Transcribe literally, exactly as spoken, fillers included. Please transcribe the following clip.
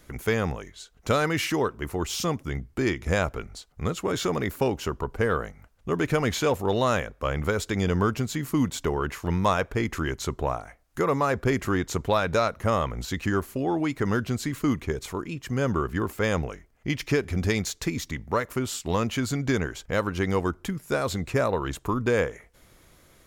and families. Time is short before something big happens, and that's why so many folks are preparing. They're becoming self-reliant by investing in emergency food storage from My Patriot Supply. Go to my patriot supply dot com and secure four-week emergency food kits for each member of your family. Each kit contains tasty breakfasts, lunches, and dinners, averaging over two thousand calories per day.